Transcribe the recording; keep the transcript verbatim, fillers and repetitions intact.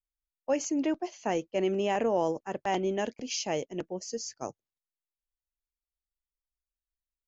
Oes unrhyw bethau gennym ni ar ôl ar ben un o'r grisiau yn y bws ysgol?